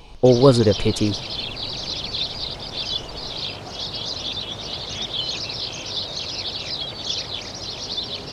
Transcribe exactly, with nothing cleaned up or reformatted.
Or was it a pity?